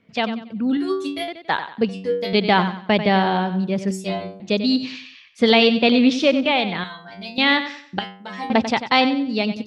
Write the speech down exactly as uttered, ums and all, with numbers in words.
macam dulu kita tak begitu terdedah pada media sosial. Jadi selain televisyen kan, maknanya bahan bacaan yang kita